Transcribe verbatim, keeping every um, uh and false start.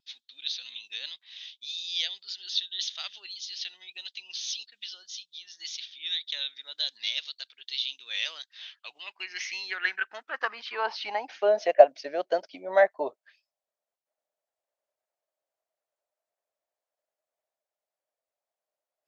futuro, se eu não me engano. E é um dos meus fillers favoritos, e se eu não me engano tem uns cinco episódios seguidos desse filler, que a Vila da Névoa tá protegendo ela, alguma coisa assim, e eu lembro completamente eu assisti na infância, cara, pra você ver o tanto que me marcou.